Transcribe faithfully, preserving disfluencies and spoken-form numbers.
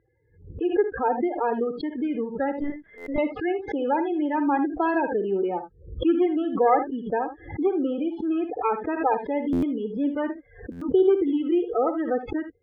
एक खाद्य आलोचक के रूप च रेस्टोरेंट सेवा ने मेरा मन भारा करी ओढ़िया कि जे मैं गौर किया जे मेरे समेत आशा काशा दी मेजें पर रोटी की डिलीवरी अव्यवस्थित